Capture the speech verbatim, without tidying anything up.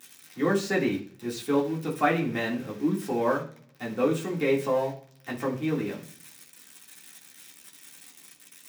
Your city is filled with the fighting men of Uthor, and those from Gathol, and from Helium.